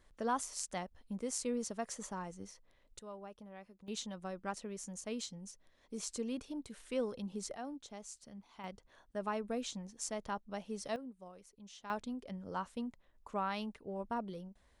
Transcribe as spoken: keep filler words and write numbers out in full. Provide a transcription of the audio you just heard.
The last step in this series of exercises to awaken a recognition of vibratory sensations is to lead him to feel in his own chest and head the vibrations set up by his own voice in shouting and laughing, crying or babbling.